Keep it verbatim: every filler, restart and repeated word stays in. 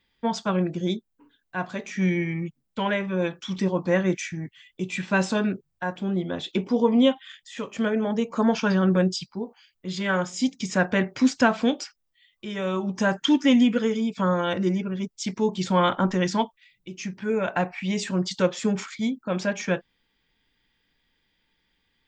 commences par une grille. Après, tu t'enlèves euh, tous tes repères et tu, et tu façonnes à ton image. Et pour revenir sur, tu m'avais demandé comment choisir une bonne typo. J'ai un site qui s'appelle Pousse ta fonte et euh, où tu as toutes les librairies, enfin les librairies de typo qui sont euh, intéressantes et tu peux euh, appuyer sur une petite option free. Comme ça, tu as